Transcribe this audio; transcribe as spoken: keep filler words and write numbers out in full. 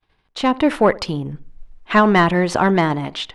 Chapter fourteen. How Matters Are Managed.